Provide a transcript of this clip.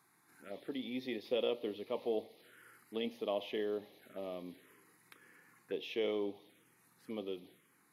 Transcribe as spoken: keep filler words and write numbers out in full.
uh, pretty easy to set up. There's a couple links that I'll share um, that show some of the